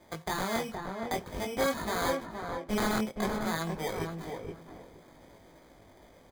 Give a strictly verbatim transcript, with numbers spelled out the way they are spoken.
a ballad, a tender heart, and a sound voice.